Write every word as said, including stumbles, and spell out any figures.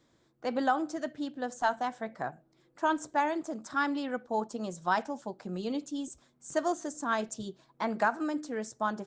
They belong to the people of South Africa. Transparent and timely reporting is vital for communities, civil society, and government to respond